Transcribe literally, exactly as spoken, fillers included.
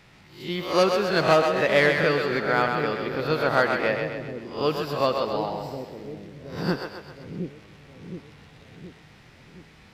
He floats isn't about the air kills or the ground kills, because those are hard to get. Floats is about the wall.